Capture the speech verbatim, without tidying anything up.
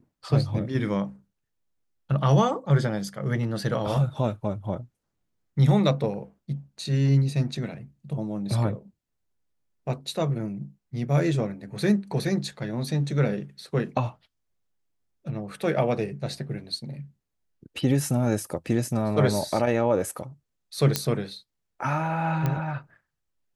そうですね、はいはい。ビールは、あの、泡あるじゃないですか、上に乗せる泡。はいはいはいはい。日本だといち、にセンチぐらいと思うんですけはい。ど、あっち多分にばい以上あるんで、ごセンチ、ごセンチかよんセンチぐらい、すごい、あ、あの、太い泡で出してくるんですね。ピルスナーですか？ピルスナーのあの、そうです。粗い泡ですか？そうです、そうです。もうあ